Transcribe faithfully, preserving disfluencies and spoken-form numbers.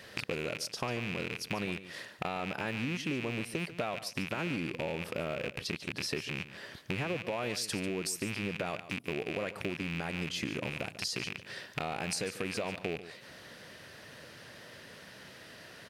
whether that's time, whether it's money. Um, and usually when we think about the value of uh, a particular decision, we have a bias towards thinking about the, what I call the magnitude of that decision. Uh, and so, for example,